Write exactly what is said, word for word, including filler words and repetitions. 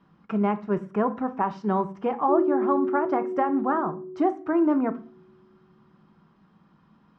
Connect with skilled professionals to get all your home projects done well. Just bring them your